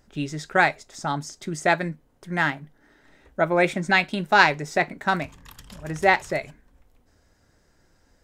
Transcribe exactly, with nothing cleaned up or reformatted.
Jesus Christ. Psalms two, seven through nine. Revelations nineteen, five, the second coming. What does that say?